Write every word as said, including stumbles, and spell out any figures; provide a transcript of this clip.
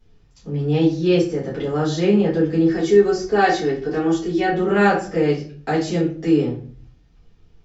У меня есть это приложение, только не хочу его скачивать, потому что я дурацкая, а чем ты?